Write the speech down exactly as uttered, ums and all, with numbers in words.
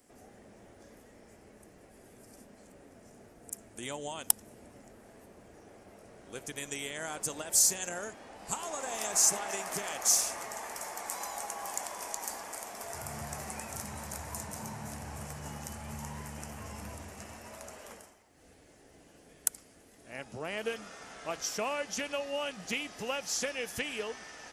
The oh one. Lifted in the air out to left center. Holiday, a sliding catch. And Brandon, a charge into one deep left center field.